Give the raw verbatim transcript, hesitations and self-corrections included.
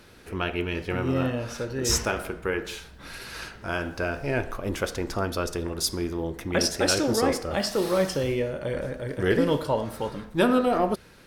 From Maggie Mee, do you remember yes, that? Yes, I do. Stamford Bridge. And uh, yeah, quite interesting times. I was doing a lot of Smoothwall community I, I open source stuff. I still write a, a, a, a really? kernel column for them. No, no, no. I was